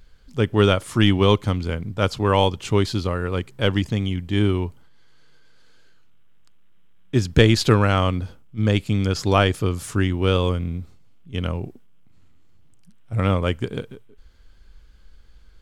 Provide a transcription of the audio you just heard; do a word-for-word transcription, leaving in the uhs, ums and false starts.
like where that free will comes in. That's where all the choices are. Like everything you do is based around making this life of free will. And, you know, I don't know, like